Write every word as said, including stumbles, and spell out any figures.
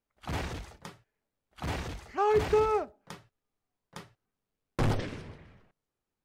Leute!